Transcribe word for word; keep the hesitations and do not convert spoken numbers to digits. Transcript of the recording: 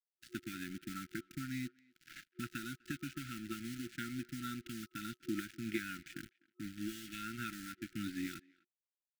استفاده میکنن. فکر کنید مثلا ستاشو همزمان روشن میکنن تا مثلا کولشون گرم شه، واقعا حرارتشون زیاد.